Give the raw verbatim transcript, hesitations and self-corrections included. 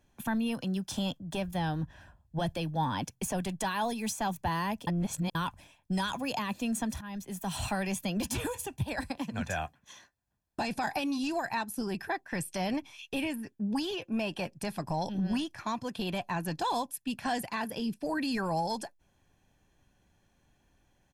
from you and you can't give them what they want. So to dial yourself back and not not reacting sometimes is the hardest thing to do as a parent. No doubt. By far. And you are absolutely correct, Kristen. It is, we make it difficult. Mm-hmm. We complicate it as adults because as a forty-year-old,